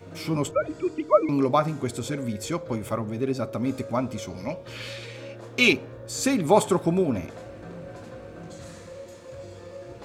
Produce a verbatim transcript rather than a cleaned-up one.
sono stati tutti inglobati in questo servizio, poi vi farò vedere esattamente quanti sono. E se il vostro comune